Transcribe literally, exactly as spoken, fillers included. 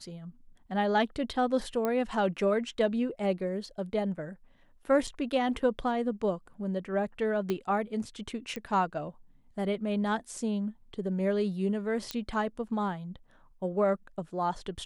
Museum. And I like to tell the story of how George W. Eggers of Denver first began to apply the book when the director of the Art Institute Chicago, that it may not seem to the merely university type of mind a work of lost abstraction.